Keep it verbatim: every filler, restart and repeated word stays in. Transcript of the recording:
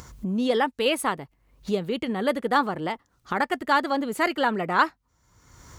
நீயெல்லாம் பேசாத. என் வீட்டு நல்லதுக்கு தான் வரல, அடக்கத்துக்காவது வந்து விசாரிக்கலாம்லடா.